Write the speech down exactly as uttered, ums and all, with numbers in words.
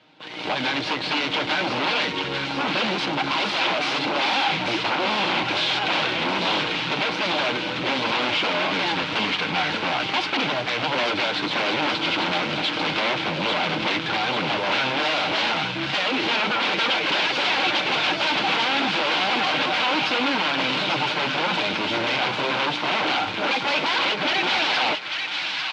Y ninety-six C H F M's live. Well, they listen to Ice House as well. The best thing about it is the morning show is we're finished at nine o'clock. That's pretty good. And people always ask us, well, you must just run out and just play golf and we'll have a great time and go on. Yeah, yeah. And, you know, they're right. Times are on the coach in the morning. Before boarding, because you make it for the host. Like right now.